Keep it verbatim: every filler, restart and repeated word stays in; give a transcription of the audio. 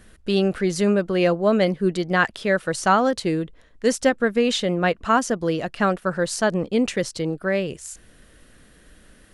Being presumably a woman who did not care for solitude, this deprivation might possibly account for her sudden interest in Grace.